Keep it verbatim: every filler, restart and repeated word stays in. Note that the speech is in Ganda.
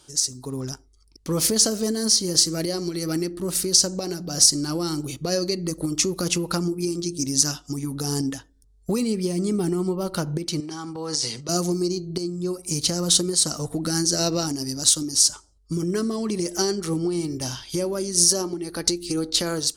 Sigolola. Professor Venansius Balyamuleba ne Professor Barnabas Nawangwe bayogedde ku nkyukakyuka mu byenjigiriza mu Uganda. Winnie Byanyima n'omubaka Betty Nambooze bavumiridde nnyo ekyabasomesa okuganza abaana be basomesa. Munnamawulire Andrew Mwenda yawayizzaamu ne Katikkiro Charles